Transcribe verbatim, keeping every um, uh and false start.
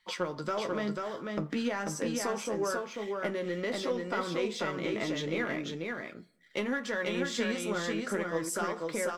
cultural development, development, a B S, a B S in social work, social work, and an initial, and an initial foundation, foundation in engineering. In engineering. In her journey, In her journey she's learned she's critical learned self-care,